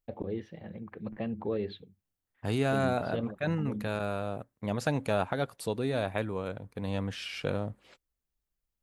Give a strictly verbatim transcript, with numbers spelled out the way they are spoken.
كويسة يعني، يمكن مكان كويس هي في السمك مكان والحاجات ك دي. يعني مثلا كحاجة اقتصادية هي حلوة، لكن هي مش